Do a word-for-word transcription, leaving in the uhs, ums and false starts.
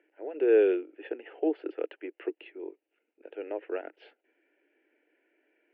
I wonder if any horses are to be procured that are not rats.